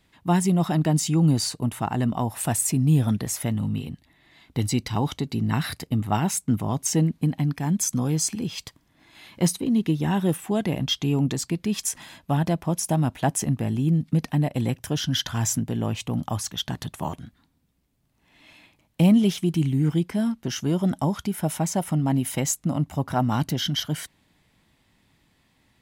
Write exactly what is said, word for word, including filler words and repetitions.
war sie noch ein ganz junges und vor allem auch faszinierendes Phänomen. Denn sie tauchte die Nacht im wahrsten Wortsinn in ein ganz neues Licht. Erst wenige Jahre vor der Entstehung des Gedichts war der Potsdamer Platz in Berlin mit einer elektrischen Straßenbeleuchtung ausgestattet worden. Ähnlich wie die Lyriker beschwören auch die Verfasser von Manifesten und programmatischen Schriften